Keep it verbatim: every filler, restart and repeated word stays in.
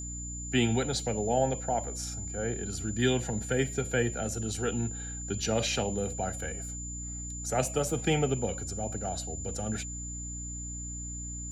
being witnessed by the law and the prophets. Okay, it is revealed from faith to faith, as it is written, the just shall live by faith. So that's, that's the theme of the book. It's about the gospel. But to understand